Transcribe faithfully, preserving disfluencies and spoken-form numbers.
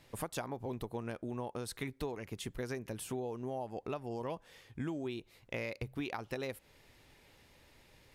Lo facciamo appunto con uno eh, scrittore che ci presenta il suo nuovo lavoro. Lui eh, è qui al telefono